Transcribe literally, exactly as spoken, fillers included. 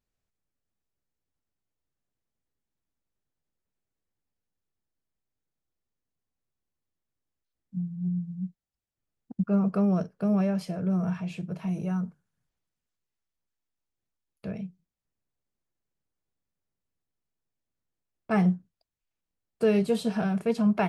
嗯，跟跟我跟我要写的论文还是不太一样的。对，板，对，就是很非常板